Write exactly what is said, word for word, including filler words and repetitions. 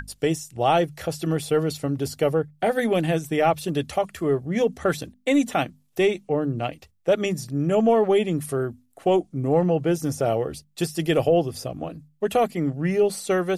Space live customer service from Discover. Everyone has the option to talk to a real person anytime, day or night. That means no more waiting for, quote, normal business hours just to get a hold of someone. We're talking real service